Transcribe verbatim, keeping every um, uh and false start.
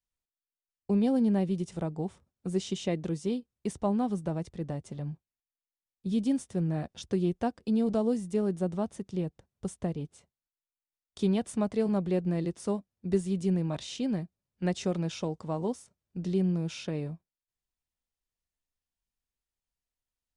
Умело ненавидеть врагов, защищать друзей и сполна воздавать предателям. Единственное, что ей так и не удалось сделать за двадцать лет – постареть. Кеннет смотрел на бледное лицо, без единой морщины, на черный шелк волос, длинную шею.